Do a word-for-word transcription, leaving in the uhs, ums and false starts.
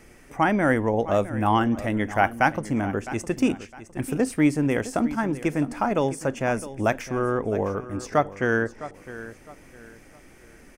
primary role of non-tenure track faculty members is to teach, and for this reason they are sometimes given titles such as lecturer or instructor.